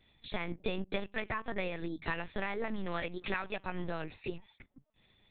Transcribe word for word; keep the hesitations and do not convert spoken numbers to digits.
Sente, interpretata da Enrica, la sorella minore di Claudia Pandolfi.